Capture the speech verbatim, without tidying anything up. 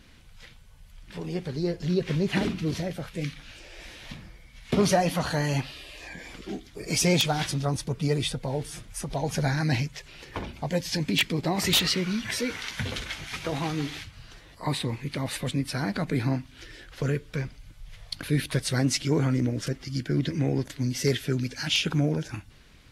wo ich eben lieber nicht habe, weil es einfach, dann, weil es einfach äh, sehr schwer zum Transportieren ist, sobald, sobald es Rahmen hat. Aber jetzt zum Beispiel, das war eine Serie gewesen. Da habe ich, also ich darf es fast nicht sagen, aber ich habe vor etwa fünfzehn, zwanzig Jahren habe ich mal solche Bilder gemalt, wo ich sehr viel mit Asche gemalt habe.